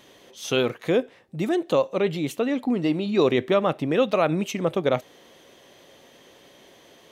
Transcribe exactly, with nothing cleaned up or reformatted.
Sirk diventò regista di alcuni dei migliori e più amati melodrammi cinematografici.